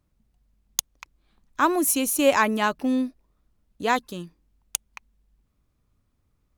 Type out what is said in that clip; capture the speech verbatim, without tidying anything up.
Amu siesie anyaku yake.